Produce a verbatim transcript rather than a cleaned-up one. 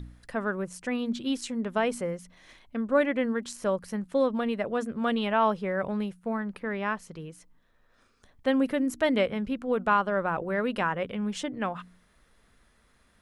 covered with strange Eastern devices, embroidered in rich silks, and full of money that wasn't money at all here, only foreign curiosities. Then we couldn't spend it, and people would bother about where we got it, and we shouldn't know